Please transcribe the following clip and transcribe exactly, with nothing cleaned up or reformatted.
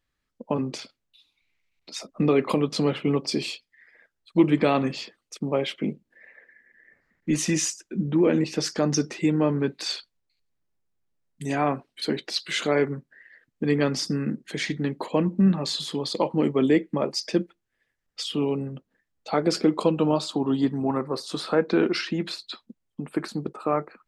Und das andere Konto zum Beispiel nutze ich so gut wie gar nicht, zum Beispiel. Wie siehst du eigentlich das ganze Thema mit, ja, wie soll ich das beschreiben, mit den ganzen verschiedenen Konten? Hast du sowas auch mal überlegt, mal als Tipp, dass du ein Tagesgeldkonto machst, wo du jeden Monat was zur Seite schiebst, einen fixen Betrag?